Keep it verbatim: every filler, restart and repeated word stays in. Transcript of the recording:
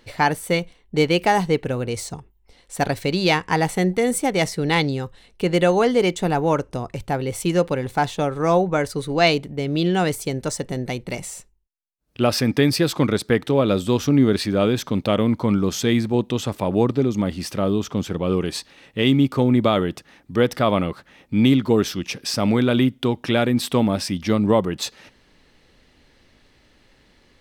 quejarse de décadas de progreso. Se refería a la sentencia de hace un año que derogó el derecho al aborto establecido por el fallo Roe versus Wade de mil novecientos setenta y tres. Las sentencias con respecto a las dos universidades contaron con los seis votos a favor de los magistrados conservadores: Amy Coney Barrett, Brett Kavanaugh, Neil Gorsuch, Samuel Alito, Clarence Thomas y John Roberts.